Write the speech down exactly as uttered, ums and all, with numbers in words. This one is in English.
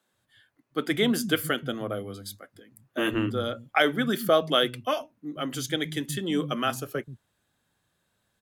But the game is different than what I was expecting. And mm-hmm. uh, I really felt like, oh, I'm just going to continue a Mass Effect